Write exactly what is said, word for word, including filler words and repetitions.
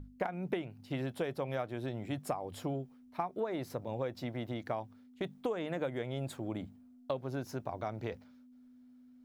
肝病其实最重要就是你去找出它为什么会 G P T 高，去对那个原因处理，而不是吃保肝片。